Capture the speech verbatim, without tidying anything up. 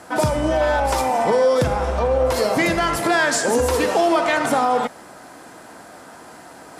Oh ja, oh ja. Vielen Dank, Splash. Das ist die Obergänsehaut.